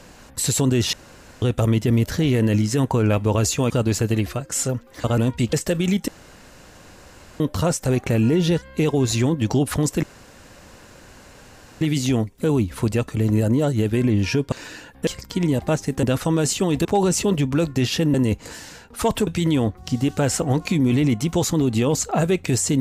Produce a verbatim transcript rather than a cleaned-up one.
Ce sont des chiffres par médiamétrie et analysés en collaboration avec de cet Halifax Paralympique. La stabilité contraste avec la légère érosion du groupe France Télévisions. Eh oui, il faut dire que l'année dernière, il y avait les Jeux qu'il n'y a pas cette d'information et de progression du bloc des chaînes d'année. Forte opinion qui dépasse en cumulé les dix pour cent d'audience avec ces